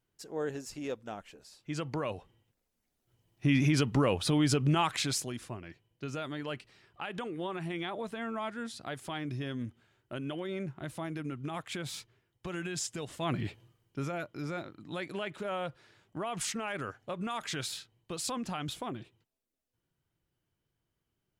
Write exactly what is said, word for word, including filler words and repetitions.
or is he obnoxious? He's a bro. He he's a bro, so he's obnoxiously funny. Does that mean, like, I don't want to hang out with Aaron Rodgers. I find him annoying. I find him obnoxious, but it is still funny. Does that, is that, like, like uh, Rob Schneider, obnoxious, but sometimes funny.